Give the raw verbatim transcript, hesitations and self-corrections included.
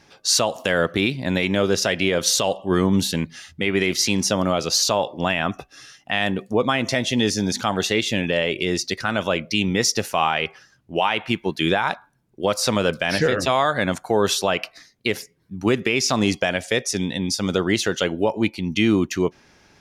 salt therapy, and they know this idea of salt rooms, and maybe they've seen someone who has a salt lamp. And what my intention is in this conversation today is to kind of like demystify why people do that, what some of the benefits sure. are, and of course, like if with based on these benefits and, and some of the research, like what we can do to